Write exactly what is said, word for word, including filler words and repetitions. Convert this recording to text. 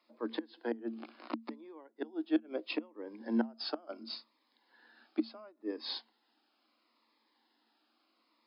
participated, then you are illegitimate children and not sons. Beside this,